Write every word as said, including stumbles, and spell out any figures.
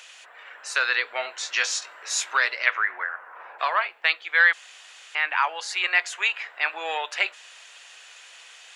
so that it won't just spread everywhere. All right, thank you very much, and I will see you next week, and we'll take...